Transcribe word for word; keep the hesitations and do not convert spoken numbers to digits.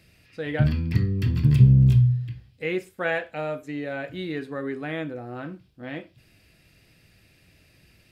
So you got eighth fret of the uh, E is where we landed on, right?